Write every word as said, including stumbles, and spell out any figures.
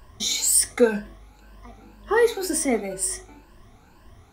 Sk. How are you supposed to say this?